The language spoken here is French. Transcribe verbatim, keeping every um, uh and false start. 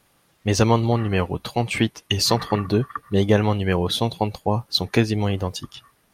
Mes amendements numéros trente-huit et cent trente-deux, mais également numéro cent trente-trois, sont quasiment identiques.